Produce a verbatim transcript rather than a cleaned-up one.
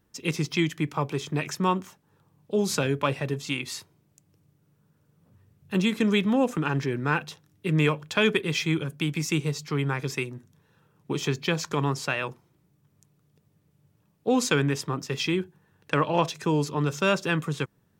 It is due to be published next month, also by Head of Zeus. And you can read more from Andrew and Matt in the October issue of B B C History magazine, which has just gone on sale. Also in this month's issue, there are articles on the first emperors of